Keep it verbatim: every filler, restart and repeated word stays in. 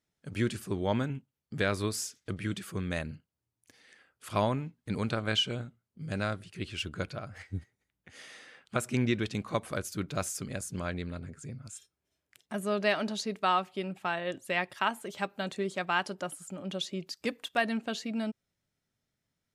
A Beautiful Woman versus A Beautiful Man. Frauen in Unterwäsche, Männer wie griechische Götter. Was ging dir durch den Kopf, als du das zum ersten Mal nebeneinander gesehen hast? Also der Unterschied war auf jeden Fall sehr krass. Ich habe natürlich erwartet, dass es einen Unterschied gibt bei den verschiedenen